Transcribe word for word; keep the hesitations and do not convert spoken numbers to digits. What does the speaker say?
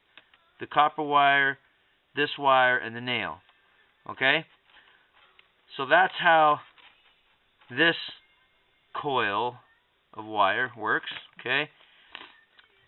the copper wire, this wire, and the nail. Okay? So that's how this coil of wire works. Okay?